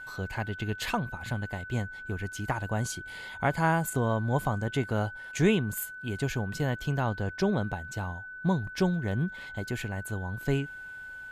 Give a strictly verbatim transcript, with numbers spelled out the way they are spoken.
和他的这个唱法上的改变有着极大的关系。而他所模仿的这个 Dreams， 也就是我们现在听到的中文版叫梦中人，也就是来自王菲。